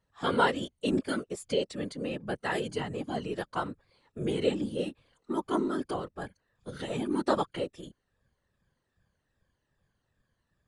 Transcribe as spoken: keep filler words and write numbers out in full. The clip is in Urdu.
ہماری انکم اسٹیٹمنٹ میں بتائی جانے والی رقم میرے لیے مکمل طور پر غیر متوقع تھی۔